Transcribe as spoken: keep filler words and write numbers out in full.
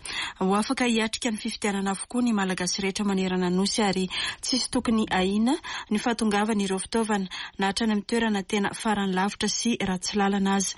Ho afaka hiatrika ny fifitianana avokoa ny malagasy rehetra manerana nosy ary tsisy tokony aina ny fahatongavan'ireo fitaovana na hatrany amin'ny toerana tena farany lavitra sy ratsy lalana azy.